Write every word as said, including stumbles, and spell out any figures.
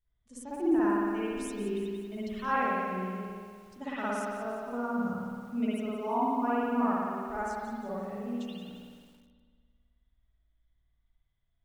Discussing that, they proceed entirely to the house of Columba, who makes a long white mark across his forehead each of them.